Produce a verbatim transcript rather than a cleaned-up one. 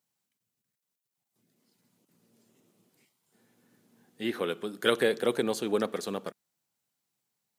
Híjole, pues creo que, creo que no soy buena persona para